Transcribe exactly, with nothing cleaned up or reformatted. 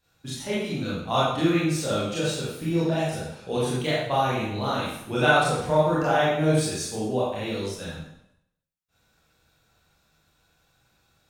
who's taking them are doing so just to feel better or to get by in life without a proper diagnosis for what ails them.